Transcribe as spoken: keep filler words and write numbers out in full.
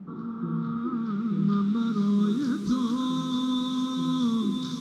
من برای تو